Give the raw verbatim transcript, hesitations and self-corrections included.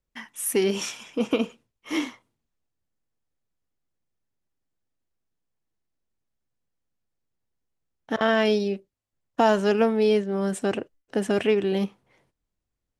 Sí. Ay, pasó lo mismo, es, hor- es horrible.